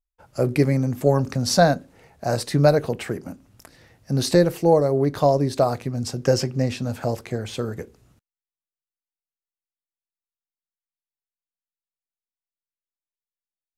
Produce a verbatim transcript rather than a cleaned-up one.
of giving informed consent as to medical treatment. In the state of Florida, we call these documents a designation of healthcare surrogate.